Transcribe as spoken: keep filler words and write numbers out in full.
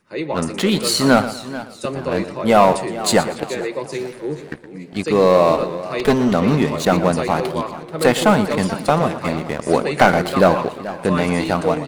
那么这一期呢，我们要讲一个跟能源相关的话题。在上一篇的番外篇里边，我大概提到过跟能源相关，